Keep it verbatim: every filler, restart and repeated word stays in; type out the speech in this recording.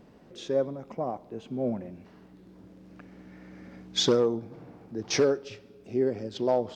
seven o'clock this morning. So the church here has lost